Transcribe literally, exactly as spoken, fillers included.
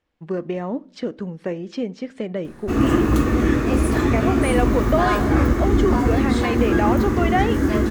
vừa béo chở thùng giấy trên chiếc xe đẩy cũ kỹ. Cái hộp này là của tôi, ông chủ cửa hàng này để đó cho tôi đấy.